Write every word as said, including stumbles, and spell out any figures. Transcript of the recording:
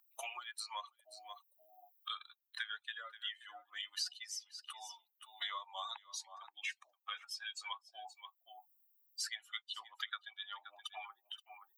como ele desmarcou, teve aquele alívio meio esquisito, meio amargo, assim, também, tipo, parece que ele desmarcou, desmarcou, significa que eu vou ter que atender em algum outro momento, momento.